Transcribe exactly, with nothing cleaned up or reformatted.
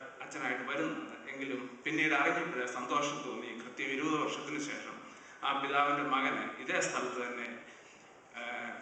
അച്ഛനായിട്ട് വരുന്നുണ്ട്. എങ്കിലും പിന്നീട് അറിഞ്ഞപ്പോൾ സന്തോഷം തോന്നി. കൃത്യം ഇരുപത് വർഷത്തിന് ശേഷം ആ പിതാവിൻ്റെ മകന് ഇതേ സ്ഥലത്ത് തന്നെ